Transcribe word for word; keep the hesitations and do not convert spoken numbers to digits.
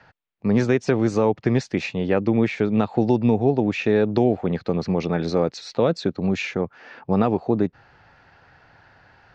Мені здається, ви заоптимістичні. Я думаю, що на холодну голову ще довго ніхто не зможе аналізувати цю ситуацію, тому що вона виходить